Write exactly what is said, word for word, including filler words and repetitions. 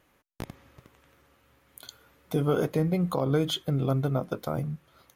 They were attending college in London at the time.